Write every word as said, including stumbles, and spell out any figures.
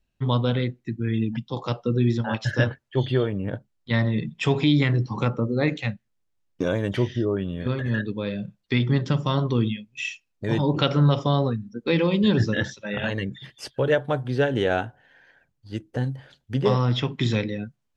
madara etti böyle. Bir tokatladı bizi maçta. Çok iyi oynuyor. Yani çok iyi yendi tokatladı derken Aynen, çok iyi iyi oynuyor. oynuyordu bayağı. Badminton falan da oynuyormuş. Evet. O kadınla falan oynadık. Öyle oynuyoruz ara sıra ya. Aynen. Spor yapmak güzel ya. Cidden. Bir de Aa çok güzel ya.